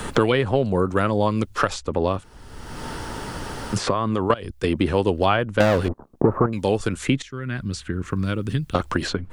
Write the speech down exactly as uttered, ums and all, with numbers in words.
Their way homeward ran along the crest of a bluff. And saw on the right they beheld a wide valley, differing both in feature and atmosphere from that of the Hintock precinct.